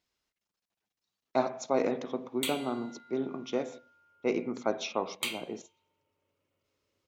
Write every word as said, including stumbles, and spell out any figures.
Er hat zwei ältere Brüder namens Bill und Jeff, der ebenfalls Schauspieler ist.